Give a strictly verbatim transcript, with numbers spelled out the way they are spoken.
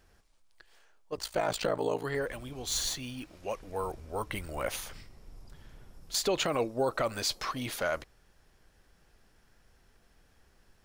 Let's fast travel over here and we will see what we're working with. Still trying to work on this prefab.